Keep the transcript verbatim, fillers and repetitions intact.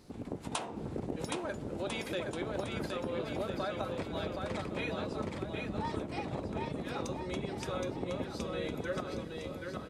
If we went, what do you think? We went, what do you think? What I thought was like, I thought, hey, those are, hey, those are, yeah, those medium-sized, medium-sized, they're not, they're not.